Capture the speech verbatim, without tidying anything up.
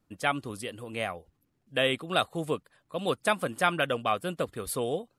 phần trăm thuộc diện hộ nghèo. Đây cũng là khu vực có một trăm phần trăm là đồng bào dân tộc thiểu số,